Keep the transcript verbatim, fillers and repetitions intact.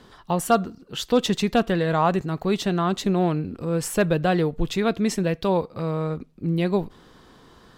Ali sad, što će čitatelj raditi, na koji će način on uh, sebe dalje upućivati, mislim da je to uh, njegov